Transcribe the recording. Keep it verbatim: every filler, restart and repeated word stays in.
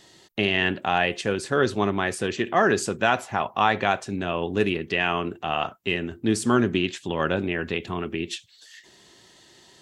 And I chose her as one of my associate artists. So that's how I got to know Lydia down uh, in New Smyrna Beach, Florida, near Daytona Beach.